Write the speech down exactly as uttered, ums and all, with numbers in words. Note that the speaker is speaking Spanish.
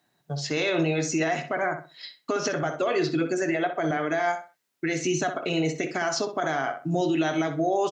no sé, universidades para conservatorios, creo que sería la palabra precisa en este caso para modular la voz